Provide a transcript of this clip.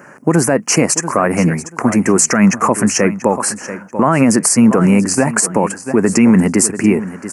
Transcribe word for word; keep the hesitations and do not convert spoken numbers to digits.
"What is that chest?" cried Henry, pointing to a strange coffin-shaped box, lying as it seemed on the exact spot where the demon had disappeared.